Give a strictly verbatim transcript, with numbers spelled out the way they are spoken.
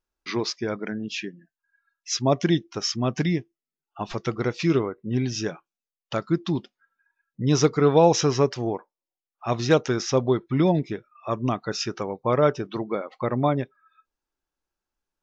жесткие ограничения. Смотреть-то смотри, а фотографировать нельзя. Так и тут. Не закрывался затвор, а взятые с собой пленки, одна кассета в аппарате, другая в кармане,